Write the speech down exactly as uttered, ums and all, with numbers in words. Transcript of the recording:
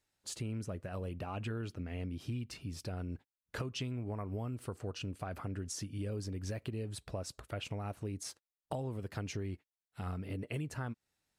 teams like the L A Dodgers, the Miami Heat. He's done coaching one-on-one for Fortune five hundred C E Os and executives, plus professional athletes all over the country. Um, and anytime